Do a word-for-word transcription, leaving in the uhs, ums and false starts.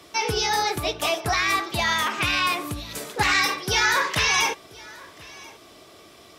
Music and clap your hands. Clap your hands.